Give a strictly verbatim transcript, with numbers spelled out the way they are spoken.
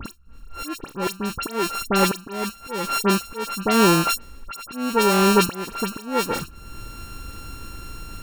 may be traced by the dead fish and fish bones strewed along the banks of the river.